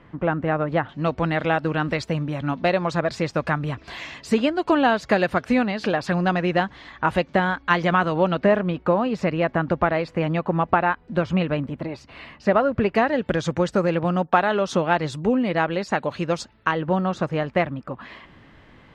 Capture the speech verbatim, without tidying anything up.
planteado ya no ponerla durante este invierno. Veremos a ver si esto cambia. Siguiendo con las calefacciones, la segunda medida afecta al llamado bono térmico y sería tanto para este año como para dos mil veintitrés. Se va a duplicar el presupuesto del bono para los hogares vulnerables acogidos al bono social térmico.